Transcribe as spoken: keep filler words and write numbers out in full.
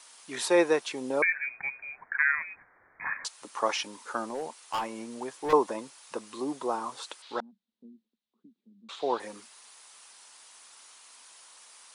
You say that you know the Prussian colonel, eyeing with loathing the blue-bloused rat before him.